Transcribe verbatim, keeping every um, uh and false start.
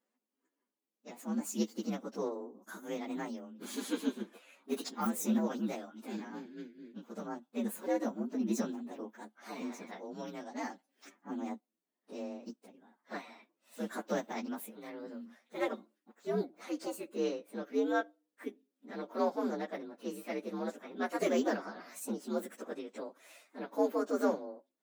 いや、そんな刺激的なことを掲げられないよ、みたいな。出てき安心の方がいいんだよ、みたいなこともあって、それはでも本当にビジョンなんだろうかってちょっと思いながら、あの、やっていったりは。はいはい。そういう葛藤はやっぱりありますよ。なるほど。で、なんか、基本拝見してて、そのフレームワーク、あの、この本の中でも提示されているものとかに、まあ、例えば今の話に紐づくところで言うと、あの、コンフォートゾーンを